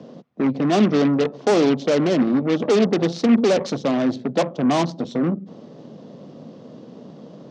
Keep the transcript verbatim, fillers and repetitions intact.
The conundrum that foiled so many was all but a simple exercise for Doctor Masterson.